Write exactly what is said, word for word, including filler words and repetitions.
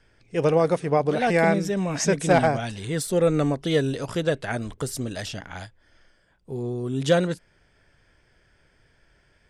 يظل واقف في بعض الأحيان زي ما ست ساعات. هي الصورة النمطية اللي أخذت عن قسم الأشعة. والجانب